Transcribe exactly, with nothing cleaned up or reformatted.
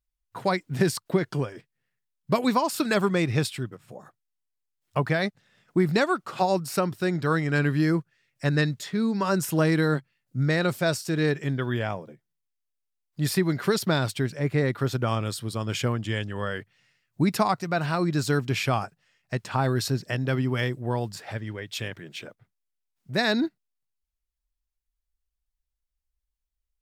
quite this quickly. But we've also never made history before, okay? We've never called something during an interview and then two months later manifested it into reality. You see, when Chris Masters, a k a. Chris Adonis, was on the show in January, we talked about how he deserved a shot at Tyrus's N W A World's Heavyweight Championship. Then,